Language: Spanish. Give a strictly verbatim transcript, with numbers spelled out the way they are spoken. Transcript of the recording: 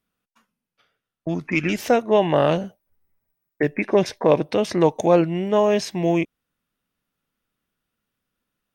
Utiliza goma de picos cortos, lo cual no es muy